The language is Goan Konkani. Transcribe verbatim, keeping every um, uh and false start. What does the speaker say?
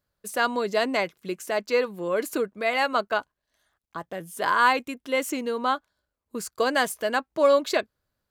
वर्सा म्हज्या नॅटफ्लिक्साचेर व्हड सूट मेळ्ळ्या म्हाका. आतां जाय तितले सिनेमा हुस्को नासतना पळोवंक शक